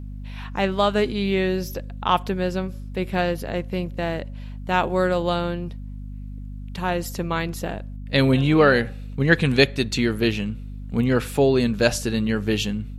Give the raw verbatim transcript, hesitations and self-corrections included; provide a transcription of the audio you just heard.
I love that you used optimism, because I think that that word alone ties to mindset. And when you are when you're convicted to your vision, when you're fully invested in your vision,